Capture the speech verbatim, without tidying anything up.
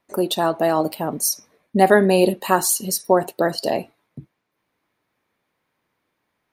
sickly child by all accounts, never made past his fourth birthday.